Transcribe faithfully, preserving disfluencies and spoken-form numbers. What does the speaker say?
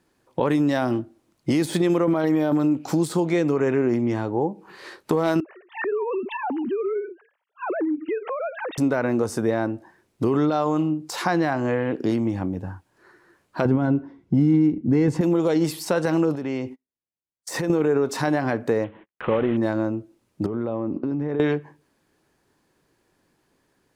어린 양 예수님으로 말미암은 구속의 노래를 의미하고 또한 다는 것에 대한 놀라운 찬양을 의미합니다. 하지만 이 네 생물과 이십사 장로들이 새 노래로 찬양할 때 그 어린 양은 놀라운 은혜를